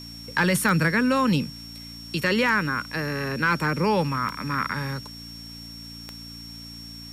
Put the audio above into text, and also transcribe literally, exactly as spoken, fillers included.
Alessandra Galloni, italiana, eh, nata a Roma, ma eh,